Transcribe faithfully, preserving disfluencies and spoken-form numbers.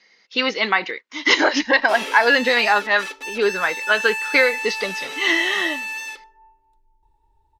he was in my dream. Like, I wasn't dreaming of him. He was in my dream. That's a clear distinction.